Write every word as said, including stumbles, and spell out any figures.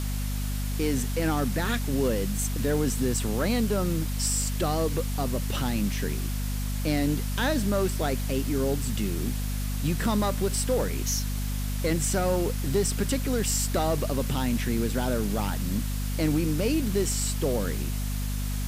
is in our backwoods, there was this random stub of a pine tree. And as most like eight-year-olds do, you come up with stories. And so this particular stub of a pine tree was rather rotten, and we made this story.